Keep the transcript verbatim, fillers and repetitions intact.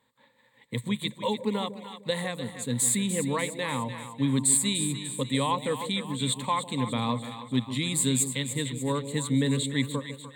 If we could open up the heavens and see him right now, we would see what the author of Hebrews is talking about with Jesus and his work, his ministry for